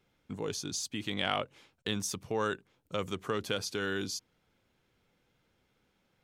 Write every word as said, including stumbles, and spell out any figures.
voices speaking out in support of the protesters.